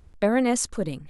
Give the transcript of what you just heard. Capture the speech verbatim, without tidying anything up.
Baroness Pudding.